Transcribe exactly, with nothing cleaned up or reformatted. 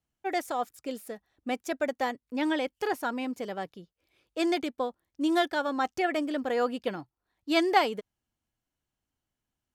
നിങ്ങളുടെ soft skills മെച്ചപ്പെടുത്താൻ ഞങ്ങൾ എത്ര സമയം ചെലവാക്കി, എന്നിട്ട് ഇപ്പോ നിങ്ങൾക്ക് അവ മറ്റെവിടെങ്കിലും പ്രയോഗിക്കണോ? എന്താ ഇത്?